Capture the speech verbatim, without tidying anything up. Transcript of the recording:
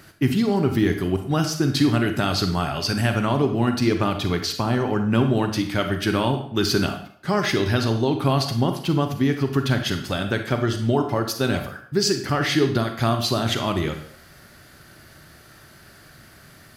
If you own a vehicle with less than two hundred thousand miles and have an auto warranty about to expire or no warranty coverage at all, listen up. CarShield has a low-cost month-to-month vehicle protection plan that covers more parts than ever. Visit carshield dot com slash audio.